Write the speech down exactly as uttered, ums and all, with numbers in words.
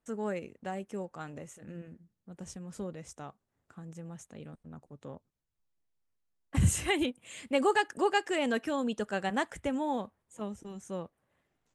すごい大共感です。うん。私もそうでした。感じました、いろんなこと。確かに。ね、語学、語学への興味とかがなくても、そうそうそう。